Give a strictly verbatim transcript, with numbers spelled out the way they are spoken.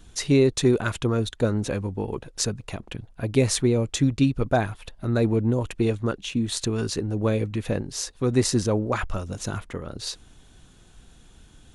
"Here too aftermost guns overboard," said the captain. "I guess we are too deep abaft, and they would not be of much use to us in the way of defence, for this is a whapper that's after us."